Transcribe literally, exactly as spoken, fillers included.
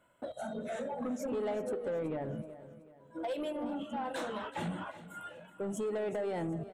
Concealer tutorial. I mean, sa ano na? Concealer daw yan.